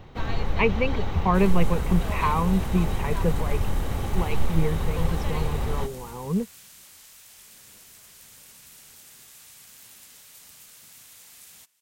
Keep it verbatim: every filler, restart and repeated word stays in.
I think part of like what compounds these types of like like weird things is feeling like you're alone.